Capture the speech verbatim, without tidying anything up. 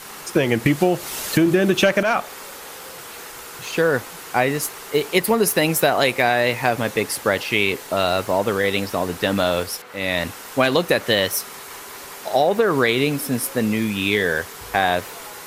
thing, and people tuned in to check it out. Sure. I just, it, it's one of those things that, like, I have my big spreadsheet of all the ratings and all the demos. And when I looked at this, all their ratings since the new year have